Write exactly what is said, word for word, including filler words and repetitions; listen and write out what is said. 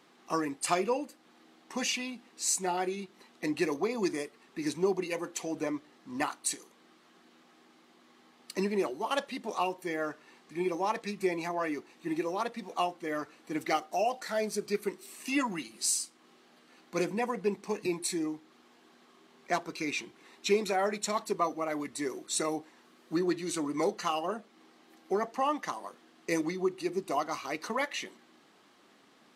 are entitled, pushy, snotty, and get away with it because nobody ever told them not to. And you're going to get a lot of people out there, you're going to get a lot of people, Danny, how are you? You're going to get a lot of people out there that have got all kinds of different theories, but have never been put into application. James, I already talked about what I would do. So we would use a remote collar or a prong collar, and we would give the dog a high correction.